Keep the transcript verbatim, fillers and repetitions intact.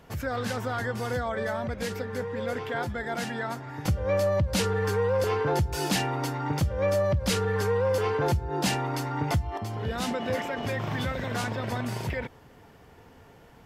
से हल्का सा आगे बढ़े और यहाँ पे देख सकते हैं पिलर कैप वगैरह भी यहाँ। तो यहाँ पे देख सकते हैं एक पिलर का ढांचा बन के